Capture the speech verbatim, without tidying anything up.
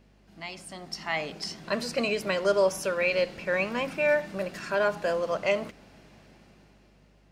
Nice and tight. I'm just going to use my little serrated paring knife here. I'm going to cut off the little end.